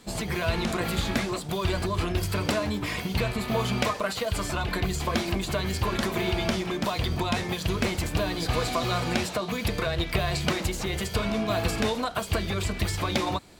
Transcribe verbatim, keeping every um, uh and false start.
Грани продешевила с болью отложенных страданий. Никак не сможем попрощаться с рамками своих мечтаний. Сколько времени мы погибаем между этих зданий. Сквозь фонарные столбы ты проникаешь в эти сети. Столь немного, словно остаешься ты в своем.